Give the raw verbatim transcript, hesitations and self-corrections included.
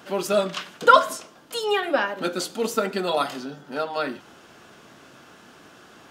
Sportstand. Tot tien januari. Met de sportstand kunnen lachen ze. Heel mooi.